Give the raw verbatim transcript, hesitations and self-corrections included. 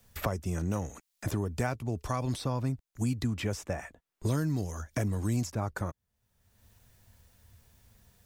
Fight the unknown. And through adaptable problem solving, we do just that. Learn more at marines dot com.